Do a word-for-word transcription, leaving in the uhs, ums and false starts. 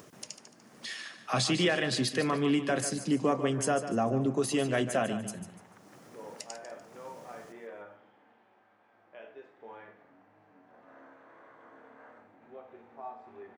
Asiriarren sistema militar ziklikoak behintzat lagunduko zien gaitza arintzen.